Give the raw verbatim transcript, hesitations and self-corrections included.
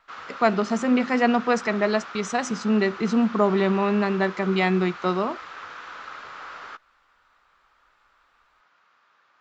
Cuando se hacen viejas ya no puedes cambiar las piezas y es un, de- es un problemón andar cambiando y todo.